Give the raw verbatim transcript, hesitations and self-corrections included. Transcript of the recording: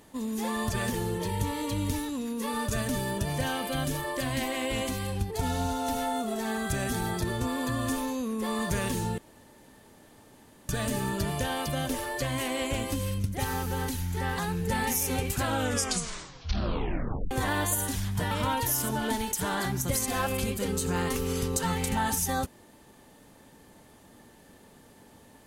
I've stopped keeping track, talked to myself.